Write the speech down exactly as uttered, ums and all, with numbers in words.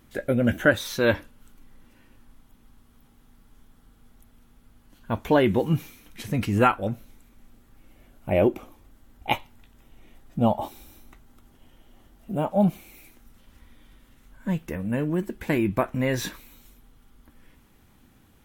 I'm going to press uh, our play button, which I think is that one. I hope. Eh, not that one. I don't know where the play button is.